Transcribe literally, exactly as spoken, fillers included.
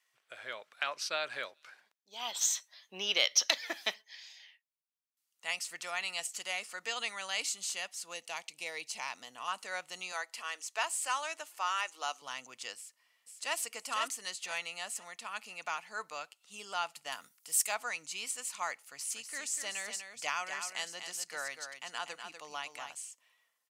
help, outside help. Yes, need it. Thanks for joining us today for Building Relationships with Doctor Gary Chapman, author of the New York Times bestseller, The Five Love Languages. Jessica Thompson is joining us, and we're talking about her book, He Loved Them, Discovering Jesus' Heart for Seekers, for seekers sinners, sinners, doubters, doubters, and the and discouraged, and other and people, other people like us.